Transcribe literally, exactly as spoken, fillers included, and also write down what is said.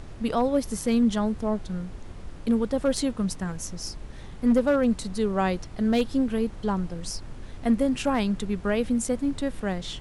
Be always the same John Thornton, in whatever circumstances, endeavouring to do right and making great blunders, and then trying to be brave in setting to afresh